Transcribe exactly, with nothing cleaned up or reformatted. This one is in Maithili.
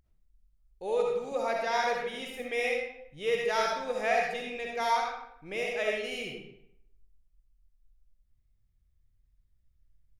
ओ दू हजार बीस मे ये जादू है जिन्न का मे अयलीह।